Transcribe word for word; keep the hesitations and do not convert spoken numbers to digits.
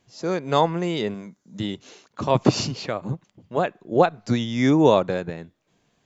So normally in the coffee shop, what what do you order then?